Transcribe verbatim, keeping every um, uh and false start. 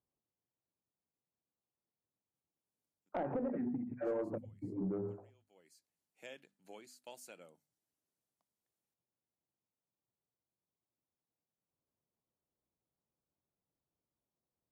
Ah, quello è difficile. The real voice. Head, voice, falsetto.